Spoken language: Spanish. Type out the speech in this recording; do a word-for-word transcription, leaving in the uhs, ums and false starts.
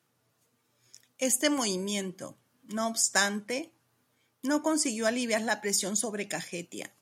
Este movimiento, no obstante, no consiguió aliviar la presión sobre Kajetia.